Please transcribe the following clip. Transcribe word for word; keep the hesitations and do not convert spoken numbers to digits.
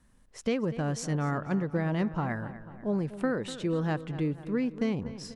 Stay with us in our underground empire. Only first you will have to do three things.